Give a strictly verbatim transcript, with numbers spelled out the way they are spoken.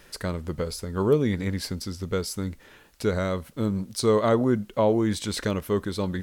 It's kind of the best thing, or really in any sense is the best thing to have. And so I would always just kind of focus on be,